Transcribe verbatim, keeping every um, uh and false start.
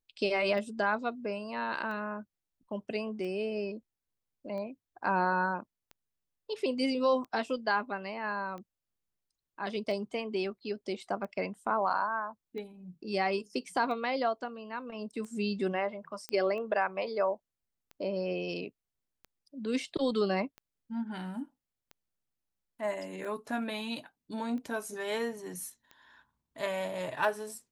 que aí ajudava bem a, a compreender, né? A, enfim, desenvol... ajudava, né? A, a gente a entender o que o texto estava querendo falar. Sim. E aí fixava melhor também na mente o vídeo, né? A gente conseguia lembrar melhor é, do estudo, né? Uhum. É, eu também, muitas vezes, é, às vezes